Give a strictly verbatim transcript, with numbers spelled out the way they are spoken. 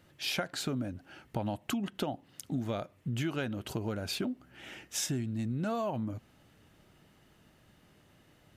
chaque semaine, pendant tout le temps où va durer notre relation, c'est une énorme